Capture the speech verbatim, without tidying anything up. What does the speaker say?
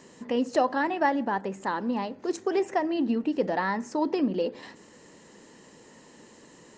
कई चौंकाने वाली बातें सामने आई। कुछ पुलिसकर्मी ड्यूटी के दौरान सोते मिले,